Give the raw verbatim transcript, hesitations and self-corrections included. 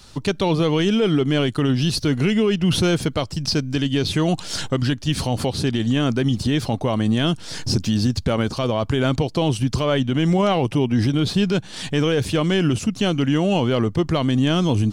Au quatorze avril, le maire écologiste Grégory Doucet fait partie de cette délégation. Objectif, renforcer les liens d'amitié franco-arméniens. Cette visite permettra de rappeler l'importance du travail de mémoire autour du génocide et de réaffirmer le soutien de Lyon envers le peuple arménien dans une